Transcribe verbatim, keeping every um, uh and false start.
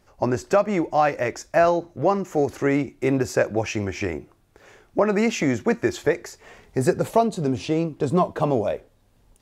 on this W I X L one forty-three Indesit washing machine. One of the issues with this fix is that the front of the machine does not come away.